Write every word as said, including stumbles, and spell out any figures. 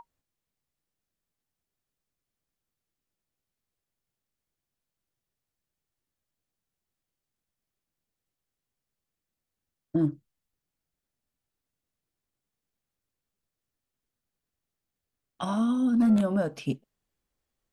嗯哦，那你有没有提？